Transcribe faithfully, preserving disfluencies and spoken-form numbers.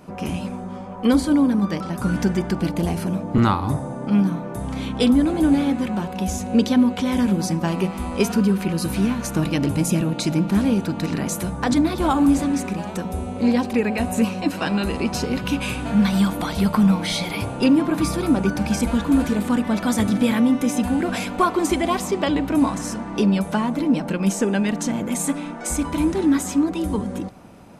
Ok. Non sono una modella, come t'ho detto per telefono. No? No. E il mio nome non è Heather Butkus. Mi chiamo Clara Rosenweig e studio filosofia, storia del pensiero occidentale e tutto il resto. A gennaio ho un esame scritto. Gli altri ragazzi fanno le ricerche, ma io voglio conoscere. Il mio professore mi ha detto che se qualcuno tira fuori qualcosa di veramente sicuro, può considerarsi bello e promosso. E mio padre mi ha promesso una Mercedes se prendo il massimo dei voti.